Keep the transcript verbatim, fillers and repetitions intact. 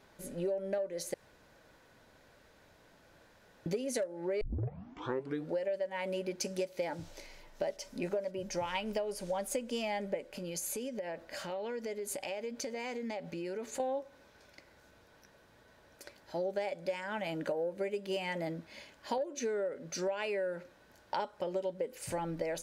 You'll notice that these are really probably wetter than I needed to get them. But you're going to be drying those once again. But can you see the color that is added to that? Isn't that beautiful? Hold that down and go over it again. And hold your dryer up a little bit from there.